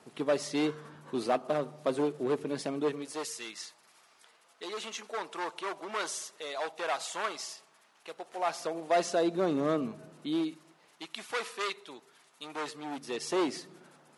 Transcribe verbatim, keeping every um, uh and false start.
o que vai ser usado para fazer o refinanciamento em dois mil e dezesseis. E aí a gente encontrou aqui algumas é, alterações que a população vai sair ganhando e, e que foi feito em dois mil e dezesseis